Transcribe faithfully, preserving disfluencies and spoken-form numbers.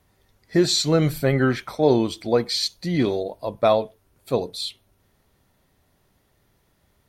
His slim fingers closed like steel about Philip's.